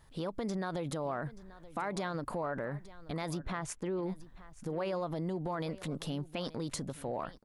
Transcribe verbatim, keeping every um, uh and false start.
He opened another door, far down the corridor, and as he passed through, the wail of a newborn infant came faintly to the fore.